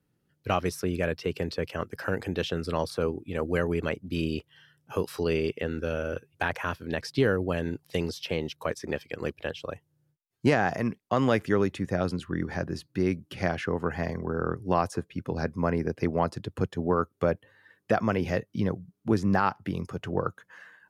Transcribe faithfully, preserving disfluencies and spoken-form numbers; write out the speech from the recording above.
But obviously, you got to take into account the current conditions and also, you know, where we might be, hopefully, in the back half of next year when things change quite significantly, potentially. Yeah. And unlike the early two thousands where you had this big cash overhang where lots of people had money that they wanted to put to work, but that money had, you know, was not being put to work.